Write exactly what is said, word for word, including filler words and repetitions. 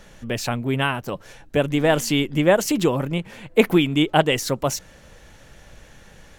sanguinato per diversi, diversi giorni, e quindi adesso passiamo